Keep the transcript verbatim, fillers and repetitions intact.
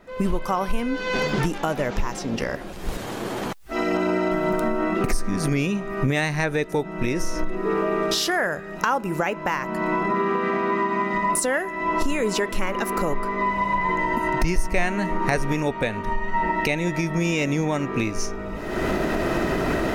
We will call him the other passenger. Excuse me, may I have a Coke, please? Sure, I'll be right back. Sir, here is your can of Coke. This can has been opened. Can you give me a new one, please?